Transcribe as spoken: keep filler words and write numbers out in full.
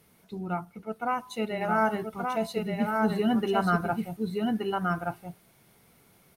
che potrà accelerare il processo di diffusione dell'anagrafe.